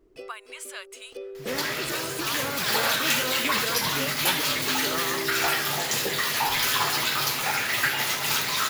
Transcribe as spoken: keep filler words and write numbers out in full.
پننہِ سٲتھی